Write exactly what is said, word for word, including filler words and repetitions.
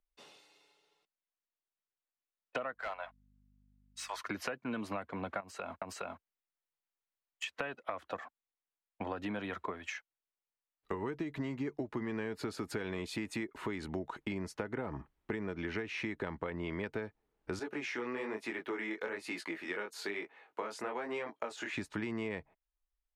Тараканы. С восклицательным знаком на конце. конце. Читает автор Владимир Яркович. В этой книге упоминаются социальные сети Facebook и Instagram, принадлежащие компании Meta, запрещенные на территории Российской Федерации по основаниям осуществления